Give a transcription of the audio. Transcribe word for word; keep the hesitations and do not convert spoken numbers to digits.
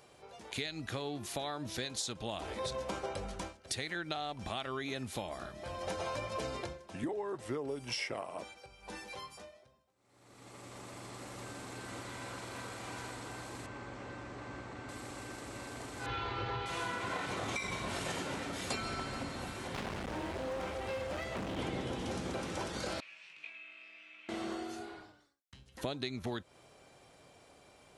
Ken Cove Farm Fence Supplies, Tater Knob Pottery and Farm. Your Village Shop. Funding for